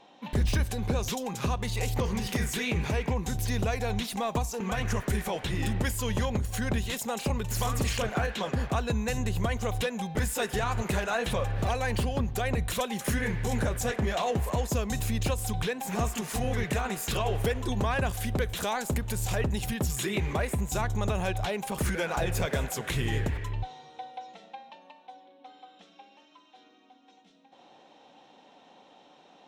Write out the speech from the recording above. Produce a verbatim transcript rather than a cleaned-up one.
Pitchshift in Person hab ich echt noch nicht gesehen. Heiko nützt dir leider nicht mal was in Minecraft PvP. Du bist so jung, für dich ist man schon mit zwanzig Stein alt, Mann. Alle nennen dich Minecraft, denn du bist seit Jahren kein Alpha. Allein schon deine Quali für den Bunker zeigt mir auf. Außer mit Features zu glänzen hast du Vogel gar nichts drauf. Wenn du mal nach Feedback fragst, gibt es halt nicht viel zu sehen. Meistens sagt man dann halt einfach für dein Alter ganz okay.